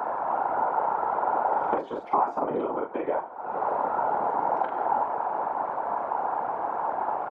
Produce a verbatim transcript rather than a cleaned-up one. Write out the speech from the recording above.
Let's just try something a little bit bigger.